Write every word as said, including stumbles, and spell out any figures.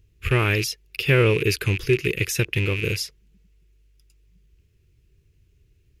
prize, Carol is completely accepting of this.